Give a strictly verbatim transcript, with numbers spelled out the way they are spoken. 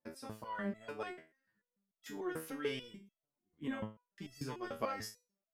so far, and you have like two or three, you know, pieces of advice